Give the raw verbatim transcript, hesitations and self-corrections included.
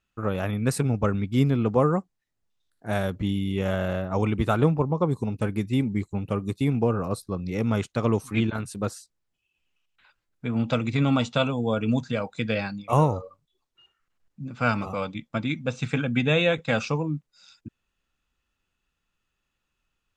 يعني الناس المبرمجين اللي بره، آه بي آه او اللي بيتعلموا برمجه بيكونوا مترجتين بيكونوا مترجتين بره اصلا، يا اما يشتغلوا فريلانس بس. بيبقوا متارجتين ان هم يشتغلوا ريموتلي او كده يعني. اه. فاهمك. اه، دي ما دي بس في البدايه كشغل